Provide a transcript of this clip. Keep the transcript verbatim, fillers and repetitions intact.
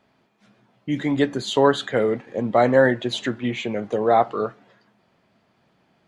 You can get the source code and binary distribution of the wrapper.